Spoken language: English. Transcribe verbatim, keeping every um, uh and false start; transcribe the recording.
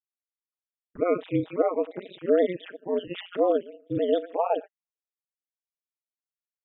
Rotate relatives raised or destroyed may apply.